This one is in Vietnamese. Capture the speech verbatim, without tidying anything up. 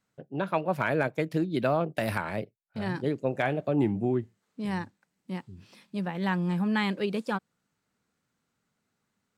Nó không có phải là cái thứ gì đó tệ hại. Yeah. Giáo dục con cái nó có niềm vui. Dạ, yeah. yeah. ừ. Như vậy là ngày hôm nay anh Uy đã cho